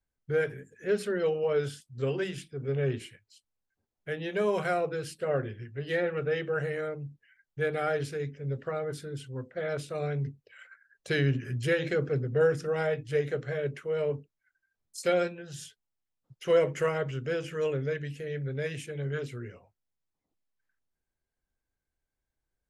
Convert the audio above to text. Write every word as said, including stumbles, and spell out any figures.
that Israel was the least of the nations. And you know how this started. It began with Abraham, then Isaac, and the promises were passed on to Jacob and the birthright. Jacob had twelve sons, twelve tribes of Israel, and they became the nation of Israel.